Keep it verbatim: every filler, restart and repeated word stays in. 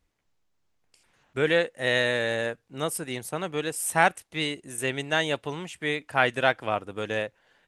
Böyle eee, nasıl diyeyim sana, böyle sert bir zeminden yapılmış bir kaydırak vardı. Böyle